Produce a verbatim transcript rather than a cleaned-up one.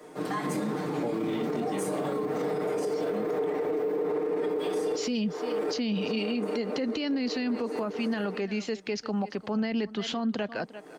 Sí, sí, y te, te entiendo y soy un poco afín a lo que dices, que es como que ponerle tu soundtrack a